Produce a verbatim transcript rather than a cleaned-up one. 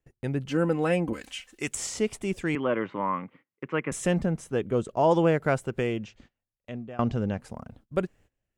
in the German language. It's sixty-three letters long. It's like a sentence that goes all the way across the page and down to the next line. But